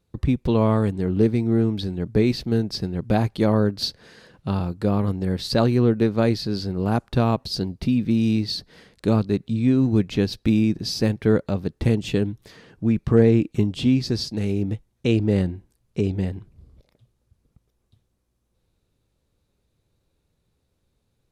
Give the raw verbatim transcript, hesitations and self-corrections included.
people are in their living rooms, in their basements, in their backyards, uh, God, on their cellular devices and laptops and T Vs. God, that you would just be the center of attention. We pray in Jesus' name, amen. Amen.